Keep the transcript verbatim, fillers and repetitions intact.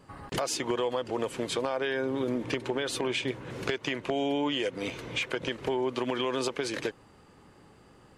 Asigură o mai bună funcționare în timpul mersului și pe timpul iernii și pe timpul drumurilor înzăpezite.